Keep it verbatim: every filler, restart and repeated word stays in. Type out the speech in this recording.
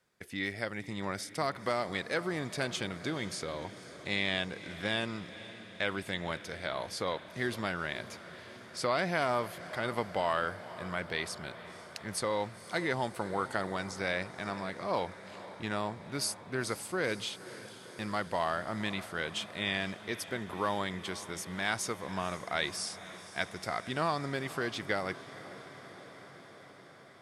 if you have anything you want us to talk about. We had every intention of doing so, and then everything went to hell. So here's my rant. So I have kind of a bar in my basement. And so I get home from work on Wednesday, and I'm like, oh, you know, this there's a fridge in my bar, a mini fridge, and it's been growing just this massive amount of ice at the top. You know how on the mini fridge you've got like